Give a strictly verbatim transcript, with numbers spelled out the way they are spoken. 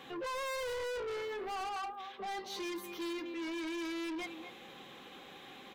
and she's keeping